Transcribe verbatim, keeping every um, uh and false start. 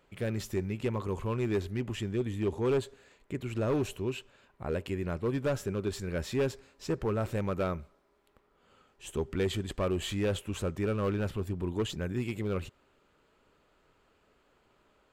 Ικανοί στενοί και μακροχρόνιοι δεσμοί που συνδέουν τις δύο χώρες και τους λαούς τους, αλλά και η δυνατότητα στενότερης συνεργασίας σε πολλά θέματα. Στο πλαίσιο της παρουσίας του στα Τύρανα, ο Έλληνας Πρωθυπουργός συναντήθηκε και με τον αρχηγό